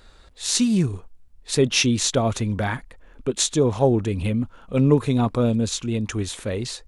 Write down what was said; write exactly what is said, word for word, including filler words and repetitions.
"See you," said she, starting back, but still holding him and looking up earnestly into his face.